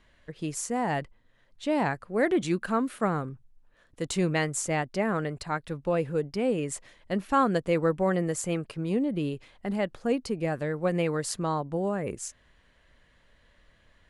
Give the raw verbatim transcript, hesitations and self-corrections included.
He said, "Jack, where did you come from?" The two men sat down and talked of boyhood days and found that they were born in the same community and had played together when they were small boys.